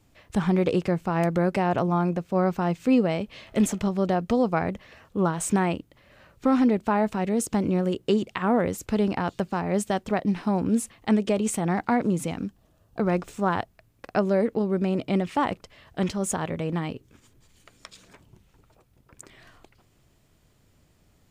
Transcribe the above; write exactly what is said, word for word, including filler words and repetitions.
The Hundred Acre Fire broke out along the four oh five freeway in Sepulveda Boulevard last night. four hundred firefighters spent nearly eight hours putting out the fires that threatened homes and the Getty Center Art Museum. A red flag alert will remain in effect until Saturday night.